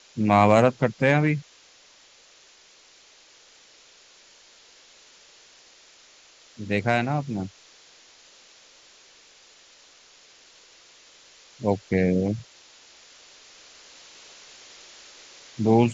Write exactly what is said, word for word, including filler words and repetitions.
महाभारत करते हैं अभी। देखा है ना आपने? ओके। रूल्स